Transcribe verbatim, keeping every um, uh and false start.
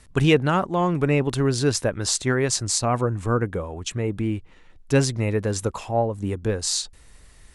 But he had not long been able to resist that mysterious and sovereign vertigo which may be designated as the call of the abyss.